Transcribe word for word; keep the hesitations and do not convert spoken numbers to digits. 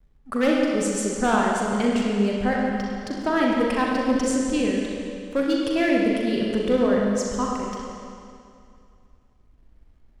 Great was his surprise on entering the apartment to find the captive had disappeared, for he carried the key of the door in his pocket.